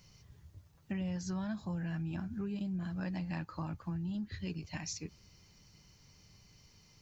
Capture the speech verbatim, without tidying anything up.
رضوان خرمیان: روی این موارد اگر کار کنیم خیلی تاثیر